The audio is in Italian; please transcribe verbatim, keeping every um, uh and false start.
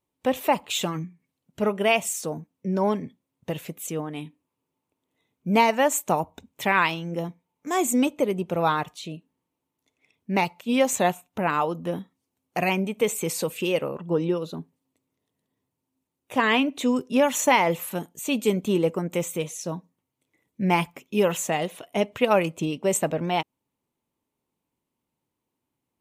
Perfection, progresso, non perfezione. Never stop trying, mai smettere di provarci. Make yourself proud, rendi te stesso fiero, orgoglioso. Kind to yourself, sii gentile con te stesso. Make yourself a priority, questa per me